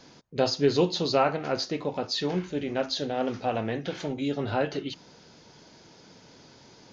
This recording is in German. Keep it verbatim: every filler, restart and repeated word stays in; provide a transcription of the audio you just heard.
Dass wir sozusagen als Dekoration für die nationalen Parlamente fungieren, halte ich